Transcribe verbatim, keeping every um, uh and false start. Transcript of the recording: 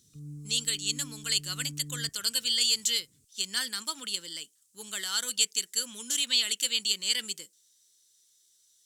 நீங்கள் இன்னும் உங்களை கவனித்துக் கொள்ள தொடங்கவில்லை என்று என்னால் நம்ப முடியவில்லை. உங்கள் ஆரோக்கியத்திற்கு முன்னுரிமை அளிக்க வேண்டிய நேரம் இது.